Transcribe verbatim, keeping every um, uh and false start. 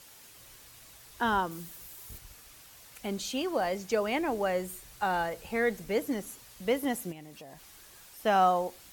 Um, and she was, Joanna was uh, Herod's business business manager. So